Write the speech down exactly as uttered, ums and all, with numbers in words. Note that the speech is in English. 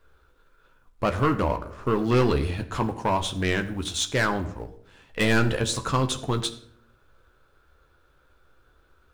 But her daughter, her Lily, had come across a man who was a scoundrel, and, as the consequence,